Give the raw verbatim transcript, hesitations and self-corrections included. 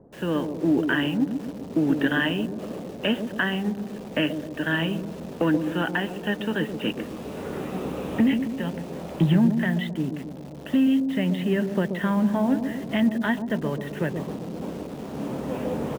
zur U eins, U drei, S eins, S drei und zur Alster Touristik. Next stop, Jungfernstieg. Please change here for Town Hall and Alsterboat trip.